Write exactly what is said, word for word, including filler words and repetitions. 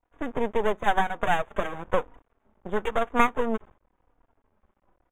રીતે બચાવવાનો પ્રયાસ કર્યો હતો. જો કે બસમાં કોઈ